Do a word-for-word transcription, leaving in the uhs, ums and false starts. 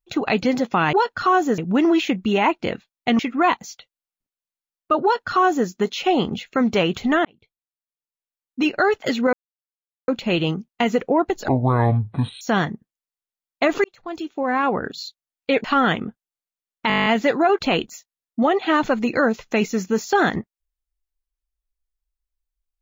to identify what causes when we should be active and should rest. But what causes the change from day to night? The Earth is rotating as it orbits around the Sun. Every twenty-four hours, it time. As it rotates, one half of the Earth faces the Sun,